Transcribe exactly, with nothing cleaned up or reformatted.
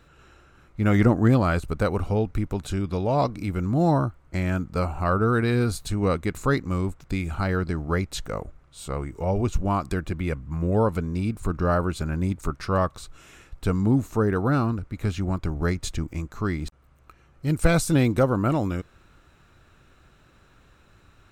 you know, you don't realize, but that would hold people to the log even more. And the harder it is to uh, get freight moved, the higher the rates go. So you always want there to be a more of a need for drivers and a need for trucks to move freight around because you want the rates to increase. In fascinating governmental news,